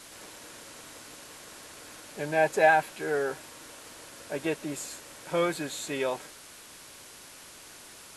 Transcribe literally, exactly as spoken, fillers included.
And that's after I get these hoses sealed.